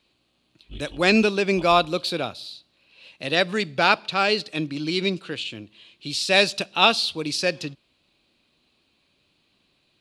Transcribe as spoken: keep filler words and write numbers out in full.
that when the living God looks at us, at every baptized and believing Christian, he says to us what he said to